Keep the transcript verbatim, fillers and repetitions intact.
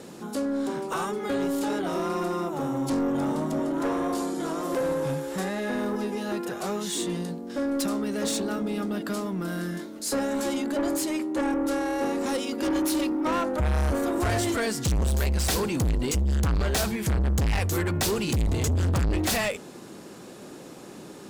I'm really fed up, oh no, no, no. Her hair wavy like the ocean. Told me that she love me, I'm like, oh man. Said, how you gonna take that back? How you gonna take my breath away? Fresh press juice, make a smoothie with it. I'ma love you from the back where the booty hit it. I'm the cat.